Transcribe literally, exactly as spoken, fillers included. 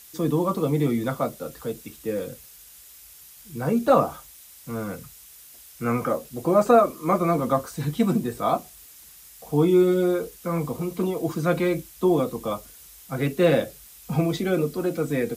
そういう動画とか見る余裕なかったって帰ってきて、泣いたわ。うん。なんか、僕はさ、まだなんか学生気分でさ、こういう、なんか本当におふざけ動画とか上げて、面白いの撮れたぜと